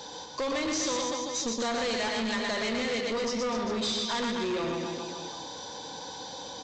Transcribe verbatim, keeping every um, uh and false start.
Comenzó su carrera en la academia de West Bromwich Albion.